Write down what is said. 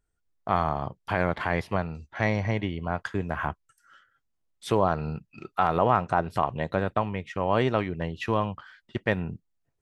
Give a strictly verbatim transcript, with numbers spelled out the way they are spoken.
อ่า prioritize มันให้ให้ดีมากขึ้นนะครับส่วนอ่าระหว่างการสอบเนี่ยก็จะต้อง make sure ว่าเฮ้ยเราอยู่ในช่วงที่เป็น